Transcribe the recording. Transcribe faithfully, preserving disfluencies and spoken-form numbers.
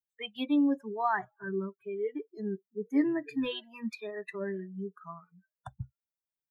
beginning with Y, are located in, within the Canadian territory of Yukon.